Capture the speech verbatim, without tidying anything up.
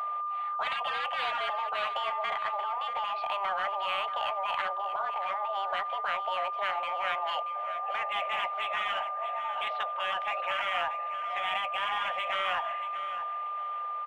उन्होंने कहा कि आम आदमी पार्टी अंदर अंदरूनी कलेश इन्ना वध गया है कि इसके आगू बहुत जल्द ही बाकी पार्टियां विच रल मिल जाएंगे। मैं देखा सीगा कि सुखपाल सिंह सवेरे कह रहा सीगा